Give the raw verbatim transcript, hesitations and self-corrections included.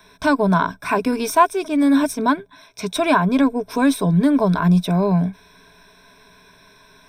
타거나 가격이 싸지기는 하지만 제철이 아니라고 구할 수 없는 건 아니죠.